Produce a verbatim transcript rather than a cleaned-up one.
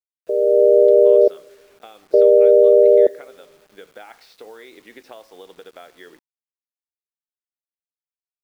Awesome. Um, so I'd love to hear kind of the, the backstory. If you could tell us a little bit about your